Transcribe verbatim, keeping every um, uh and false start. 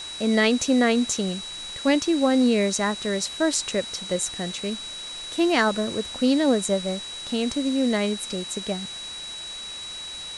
In nineteen nineteen, twenty-one years after his first trip to this country, King Albert with Queen Elizabeth came to the United States again.